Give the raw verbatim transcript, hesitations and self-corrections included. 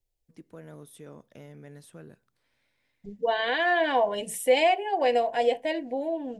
tipo de negocio en Venezuela. Wow, ¿en serio? Bueno, allá está el boom